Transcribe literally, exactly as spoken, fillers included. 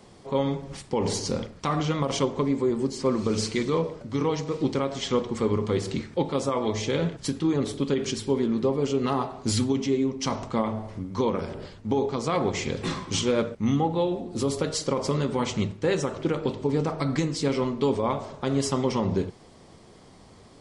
w Polsce, także marszałkowi województwa lubelskiego, groźbę utraty środków europejskich. Okazało się, cytując tutaj przysłowie ludowe, że na złodzieju czapka gore, bo okazało się, że mogą zostać stracone właśnie te, za które odpowiada agencja rządowa, a nie samorządy.